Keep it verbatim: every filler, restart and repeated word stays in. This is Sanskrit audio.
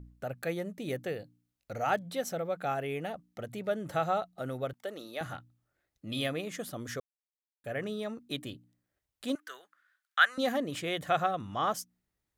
तर्कयन्ति यत् राज्यसर्वकारेण प्रतिबन्धः अनुवर्तनीयः, नियमेषु संशोधनं करणीयम् इति, किन्तु अन्यः निषेधः मास्